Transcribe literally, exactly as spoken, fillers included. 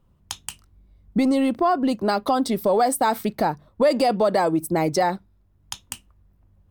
Benin Republic na country for West Africa wey get border wit Niger.